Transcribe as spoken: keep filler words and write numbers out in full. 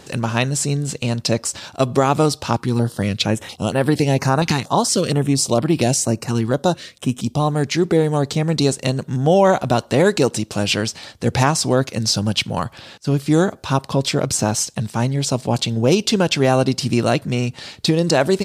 and behind-the-scenes antics of Bravo's popular franchise. On Everything Iconic, I also interview celebrity guests like Kelly Ripa, Keke Palmer, Drew Barrymore, Cameron Diaz, and more about their guilty pleasures, their past work, and so much more. So if you're pop culture obsessed and find yourself watching way too much reality T V like me, tune into Everything